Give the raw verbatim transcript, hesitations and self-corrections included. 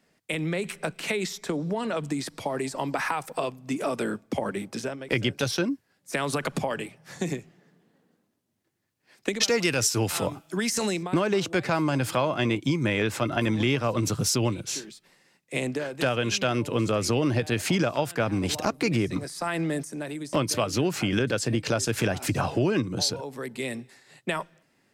and make a case to one of these parties on behalf of the other party. Does that make Ergibt sense? Das Sinn? Sounds like a party. Stell dir das so vor. Neulich bekam meine Frau eine E-Mail von einem Lehrer unseres Sohnes. Darin stand, unser Sohn hätte viele Aufgaben nicht abgegeben. Und zwar so viele, dass er die Klasse vielleicht wiederholen müsse.